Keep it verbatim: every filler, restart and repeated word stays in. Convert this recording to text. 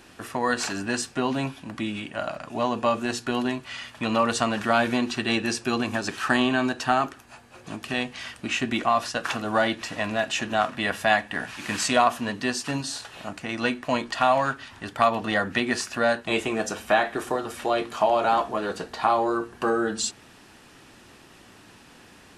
for us is this building will be uh, well above this building. You'll notice on the drive-in today this building has a crane on the top. Okay, we should be offset to the right, and that should not be a factor. You can see off in the distance, okay, Lake Point Tower is probably our biggest threat. Anything that's a factor for the flight, call it out, whether it's a tower, birds,